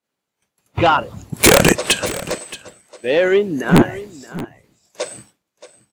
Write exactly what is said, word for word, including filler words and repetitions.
Got it. Got it. Very nice. Very nice.